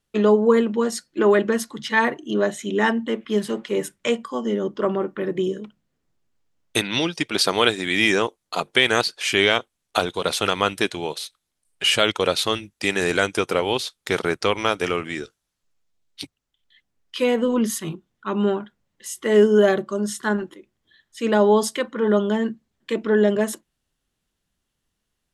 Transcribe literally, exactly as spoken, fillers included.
Y lo vuelvo a es lo vuelvo a escuchar y vacilante pienso que es eco de otro amor perdido. En múltiples amores dividido, apenas llega al corazón amante tu voz. Ya el corazón tiene delante otra voz que retorna del olvido. Qué dulce, amor, este dudar constante. Si la voz que prolongan, que prolongas